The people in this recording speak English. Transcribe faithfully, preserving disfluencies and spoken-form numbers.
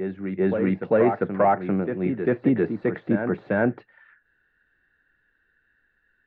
is replace, is replace approximately fifty to sixty percent